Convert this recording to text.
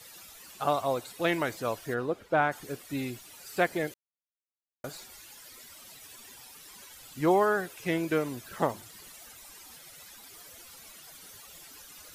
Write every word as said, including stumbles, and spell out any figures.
I'll, I'll explain myself here. Look back at the second. Your kingdom come.